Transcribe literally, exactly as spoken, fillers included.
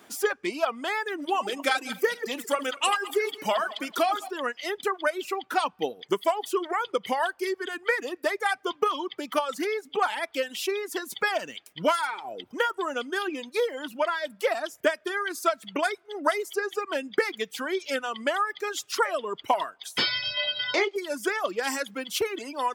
Mississippi, a man and woman got evicted from an R V park because they're an interracial couple. The folks who run the park even admitted they got the boot because he's black and she's Hispanic. Wow! Never in a million years would I have guessed that there is such blatant racism and bigotry in America's trailer parks. Iggy Azalea has been cheating on